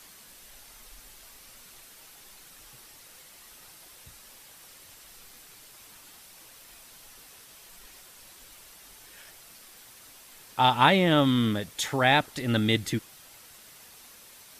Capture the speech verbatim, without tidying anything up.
Uh, I am trapped in the mid two.